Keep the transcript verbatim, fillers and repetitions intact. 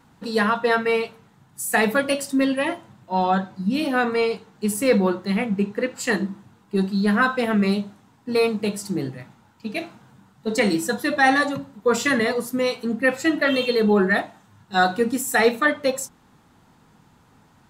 कि यहाँ पे हमें साइफर टेक्स्ट मिल रहा है और ये हमें इसे बोलते हैं डिक्रिप्शन, क्योंकि यहाँ पे हमें प्लेन टेक्स्ट मिल रहा है। ठीक है, तो चलिए सबसे पहला जो क्वेश्चन है उसमें इंक्रिप्शन करने के लिए बोल रहा है, आ, क्योंकि साइफर टेक्स्ट